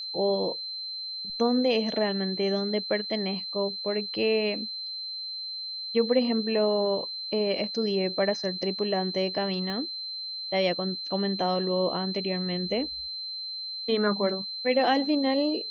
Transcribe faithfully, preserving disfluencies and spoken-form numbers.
o dónde es realmente, dónde pertenezco, porque yo, por ejemplo, eh, estudié para ser tripulante de cabina, te había con- comentado luego anteriormente, Sí, me acuerdo. pero al final